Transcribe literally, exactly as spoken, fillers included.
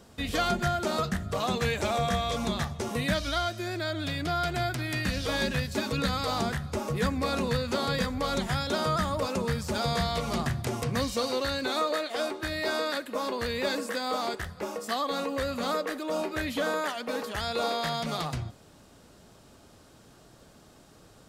شاملة طالهم يا بلادنا اللي ما نبي غيرك بلاد، يما الوفا يما الحلا والوسامة، من صغرنا والحب يكبر ويزداد، صار الوفا بقلوب شعبك علامة.